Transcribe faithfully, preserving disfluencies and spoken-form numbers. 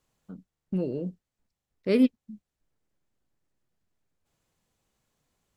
ngủ. Thế thì